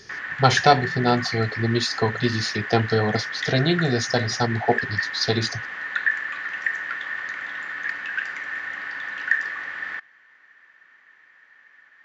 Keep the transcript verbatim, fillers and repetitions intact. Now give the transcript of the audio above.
Масштабы финансово-экономического кризиса и темпы его распространения застали самых опытных специалистов.